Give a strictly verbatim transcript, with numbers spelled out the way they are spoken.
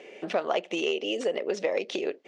from like the eighties, and it was very cute.